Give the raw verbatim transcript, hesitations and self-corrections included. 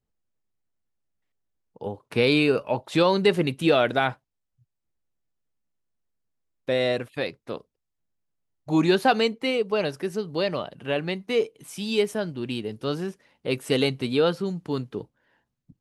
Ok, opción definitiva, ¿verdad? Perfecto. Curiosamente, bueno, es que eso es bueno. Realmente sí es Andurir. Entonces, excelente. Llevas un punto.